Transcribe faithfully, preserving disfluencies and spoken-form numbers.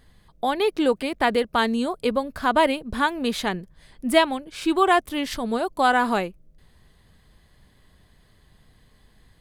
অনেক লোকে তাদের পানীয় এবং খাবারে ভাং মেশান, যেমন শিবরাত্রির সময়ও করা হয়।